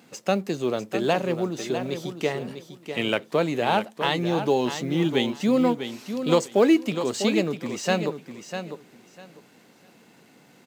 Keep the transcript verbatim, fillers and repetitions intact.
Bastantes durante la Revolución Mexicana. En la actualidad, año dos mil veintiuno, los políticos siguen utilizando